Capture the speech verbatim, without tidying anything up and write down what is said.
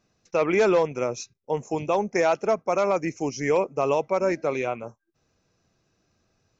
S'establí a Londres, on fundà un teatre per a la difusió de l'òpera italiana.